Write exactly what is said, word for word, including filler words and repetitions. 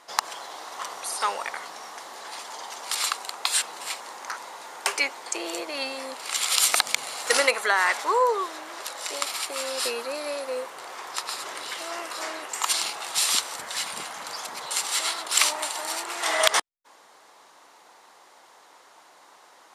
somewhere. Dominican flag. Woo.